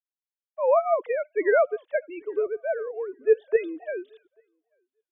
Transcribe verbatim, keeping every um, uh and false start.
Oh, I can't figure out this technique a little bit better, or this thing is.